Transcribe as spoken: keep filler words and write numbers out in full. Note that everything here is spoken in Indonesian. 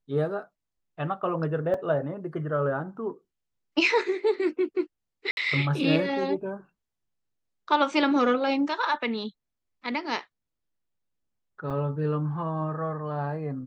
Iya Kak, enak kalau ngejar deadline ya, dikejar oleh hantu. Cemasnya Iya. itu kita. Kalau film horor lain kakak apa nih? Ada nggak? Kalau film horor lain,